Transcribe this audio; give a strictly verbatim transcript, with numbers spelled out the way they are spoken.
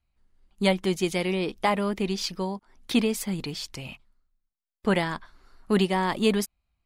열두 제자를 따로 데리시고 길에서 이르시되 보라 우리가 예루살렘